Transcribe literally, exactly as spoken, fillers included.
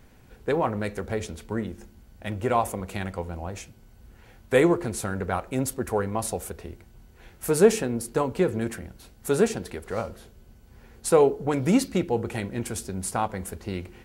They wanted to make their patients breathe and get off of mechanical ventilation. They were concerned about inspiratory muscle fatigue. Physicians don't give nutrients. Physicians give drugs. So when these people became interested in stopping fatigue,